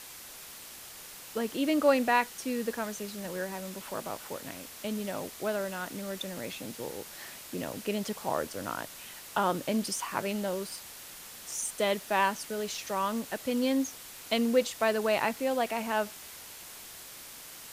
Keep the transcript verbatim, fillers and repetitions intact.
like, even going back to the conversation that we were having before about Fortnite and, you know, whether or not newer generations will, you know, get into cards or not, um, and just having those steadfast, really strong opinions, in which, by the way, I feel like I have